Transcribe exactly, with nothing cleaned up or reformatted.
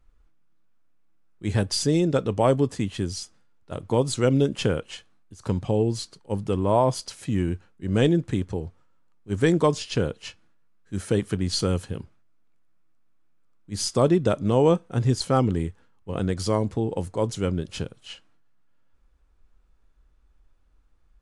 We had seen that the Bible teaches that God's remnant church is composed of the last few remaining people within God's church who faithfully serve him. We studied that Noah and his family were an example of God's remnant church.